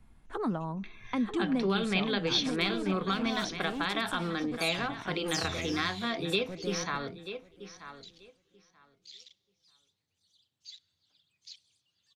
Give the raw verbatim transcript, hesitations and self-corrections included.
Actualment la beixamel normalment es prepara amb mantega, farina refinada, llet i sal.